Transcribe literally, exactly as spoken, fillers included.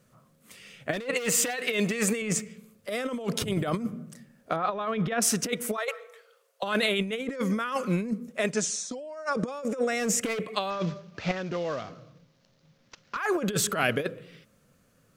And it is set in Disney's Animal Kingdom, uh, allowing guests to take flight on a native mountain and to soar above the landscape of Pandora. I would describe it